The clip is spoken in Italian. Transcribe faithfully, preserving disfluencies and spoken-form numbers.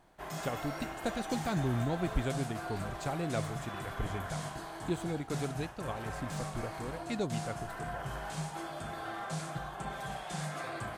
Ciao a tutti, state ascoltando un nuovo episodio del commerciale La Voce dei Rappresentanti. Io sono Enrico Giorgetto, alias il fatturatore, e do vita a questo podcast.